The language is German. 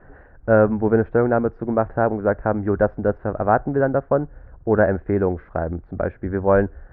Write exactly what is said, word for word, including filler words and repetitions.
ähm, wo wir eine Stellungnahme zugemacht haben und gesagt haben, jo, das und das erwarten wir dann davon, oder Empfehlungen schreiben. Zum Beispiel, wir wollen